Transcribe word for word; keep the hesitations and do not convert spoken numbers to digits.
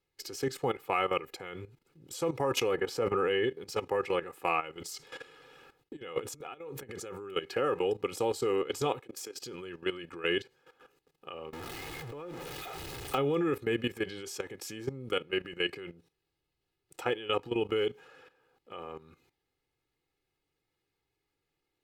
It's a six point five out of ten. Some parts are like a seven or eight, and some parts are like a five. It's, you know, it's. I don't think it's ever really terrible, but it's also it's not consistently really great. Um, but I wonder if maybe if they did a second season, that maybe they could tighten it up a little bit. Um,